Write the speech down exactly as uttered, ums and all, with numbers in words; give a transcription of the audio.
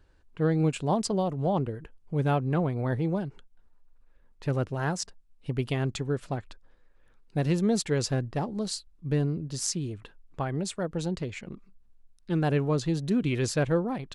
during which Launcelot wandered without knowing where he went, till at last he began to reflect that his mistress had doubtless been deceived by misrepresentation, and that it was his duty to set her right.